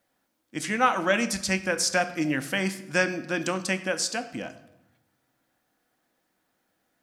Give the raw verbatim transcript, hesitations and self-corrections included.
If you're not ready to take that step in your faith, then, then don't take that step yet.